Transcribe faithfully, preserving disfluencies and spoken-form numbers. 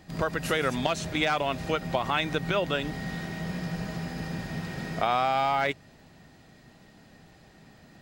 Perpetrator must be out on foot behind the building. Uh,